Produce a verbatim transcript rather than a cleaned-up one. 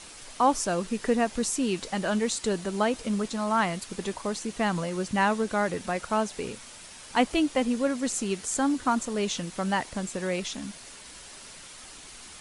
Also, he could have perceived and understood the light in which an alliance with the De Courcy family was now regarded by Crosbie. I think that he would have received some consolation from that consideration.